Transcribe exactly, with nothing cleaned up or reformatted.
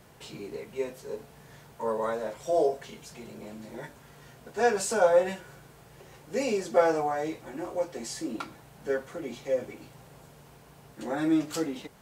key that gets it, or why that hole keeps getting in there. But that aside, these, by the way, are not what they seem. They're pretty heavy. And when I mean pretty heavy,